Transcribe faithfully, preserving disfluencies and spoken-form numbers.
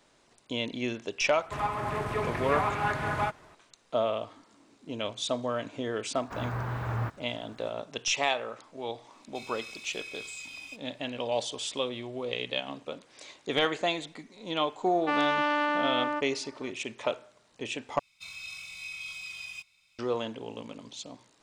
in either the chuck, the work, uh, you know, somewhere in here or something, and uh, the chatter will will break the chip, if, and it'll also slow you way down. But if everything's, you know, cool, then uh, basically it should cut, it should drill into aluminum. So.